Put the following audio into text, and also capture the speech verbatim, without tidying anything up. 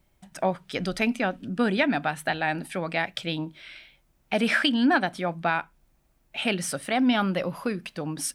Och då tänkte jag börja med att bara ställa en fråga kring, är det skillnad att jobba hälsofrämjande och sjukdoms